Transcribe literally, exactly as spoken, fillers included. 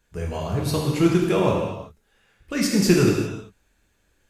their lives on the truth of God. Please consider the